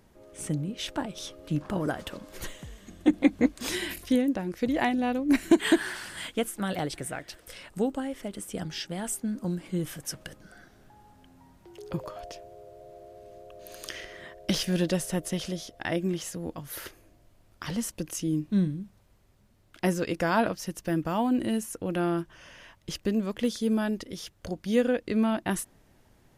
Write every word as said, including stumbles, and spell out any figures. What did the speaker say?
Cindy Speich, die Bauleitung. Vielen Dank für die Einladung. Jetzt mal ehrlich gesagt, wobei fällt es dir am schwersten, um Hilfe zu bitten? Oh Gott. Ich würde das tatsächlich eigentlich so auf alles beziehen. Mhm. Also egal, ob es jetzt beim Bauen ist oder ich bin wirklich jemand, ich probiere immer erst